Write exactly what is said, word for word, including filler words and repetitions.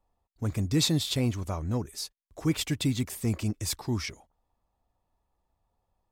When conditions change without notice, quick strategic thinking is crucial.